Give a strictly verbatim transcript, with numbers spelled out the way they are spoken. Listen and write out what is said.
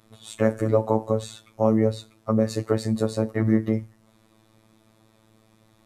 Staphylococcus aureus, a bacillus susceptibility.